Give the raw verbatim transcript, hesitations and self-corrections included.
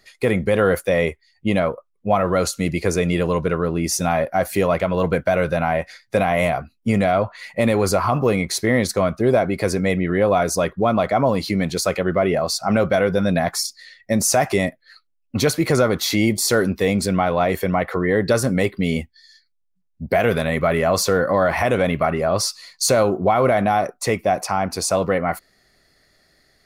getting bitter if they, you know, want to roast me because they need a little bit of release. And I, I feel like I'm a little bit better than I, than I am, you know? And it was a humbling experience going through that, because it made me realize, like, one, like I'm only human just like everybody else. I'm no better than the next. And second, just because I've achieved certain things in my life and my career doesn't make me better than anybody else or, or ahead of anybody else. So why would I not take that time to celebrate my